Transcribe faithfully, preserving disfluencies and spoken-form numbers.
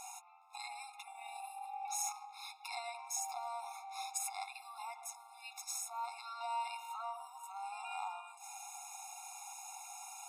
Said you had to leave to start your life over.